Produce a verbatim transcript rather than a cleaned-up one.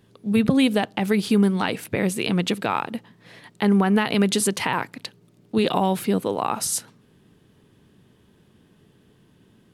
We believe that every human life bears the image of God, and when that image is attacked, we all feel the loss.